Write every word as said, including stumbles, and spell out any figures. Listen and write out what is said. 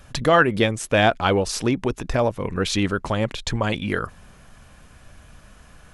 To guard against that, I will sleep with the telephone receiver clamped to my ear.